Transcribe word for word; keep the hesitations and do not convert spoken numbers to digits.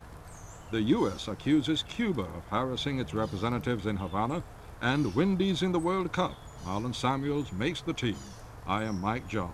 The U S accuses Cuba of harassing its representatives in Havana, and Wendy's in the World Cup. Marlon Samuels makes the team. I am Mike John.